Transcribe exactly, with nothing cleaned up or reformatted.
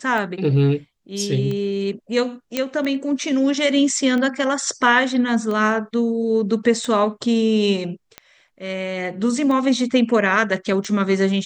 sabe? Uhum. Sim. E eu, eu também continuo gerenciando aquelas páginas lá do, do pessoal que é, dos imóveis de temporada, que a última vez a gente